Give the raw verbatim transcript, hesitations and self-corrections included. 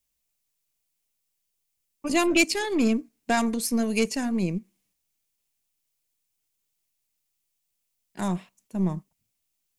Hocam geçer miyim? Ben bu sınavı geçer miyim? Ah, tamam.